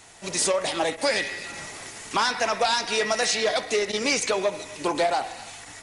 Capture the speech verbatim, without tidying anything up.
muddi soo dhaxmaray ku xid maantana go'aankii madashii xogteedii miiska uga dulgeeraan